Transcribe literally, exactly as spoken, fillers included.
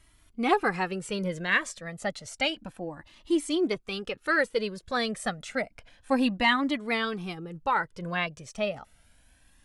Never having seen his master in such a state before, he seemed to think at first that he was playing some trick, for he bounded round him and barked and wagged his tail.